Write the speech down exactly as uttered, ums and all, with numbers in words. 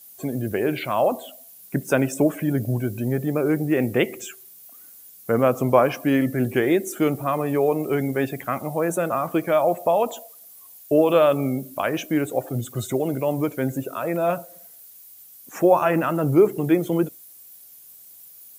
in die Welt schaut, gibt es da nicht so viele gute Dinge, die man irgendwie entdeckt. Wenn man zum Beispiel Bill Gates für ein paar Millionen irgendwelche Krankenhäuser in Afrika aufbaut, oder ein Beispiel, das oft in Diskussionen genommen wird, wenn sich einer vor einen anderen wirft und den somit